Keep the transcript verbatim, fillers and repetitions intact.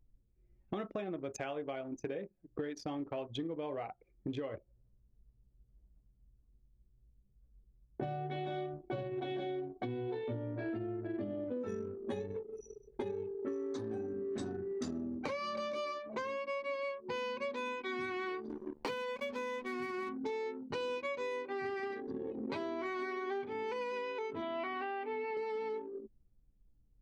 I'm going to play on the Vitali violin today, a great song called Jingle Bell Rock. Enjoy.